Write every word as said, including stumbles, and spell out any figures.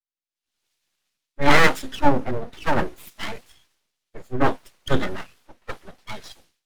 Reality content mechanics state is not good enough for publication.